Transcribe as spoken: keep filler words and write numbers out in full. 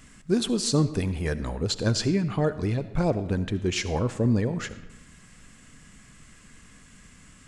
This was something he had noticed as he and Hartley had paddled into the shore from the ocean.